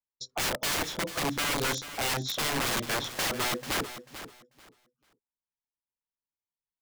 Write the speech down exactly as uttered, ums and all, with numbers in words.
are also composers and songwriters for their group.